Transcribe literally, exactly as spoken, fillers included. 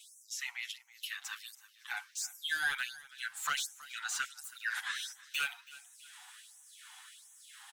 same age kids. I've got you're in a you're fresh on the seventh year.